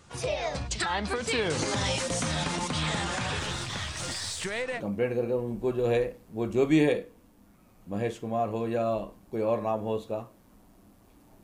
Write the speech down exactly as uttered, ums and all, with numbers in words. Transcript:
two. Time for two. Straight in. Complaint करके उनको जो है वो जो भी है महेश कुमार हो या कोई और नाम हो उसका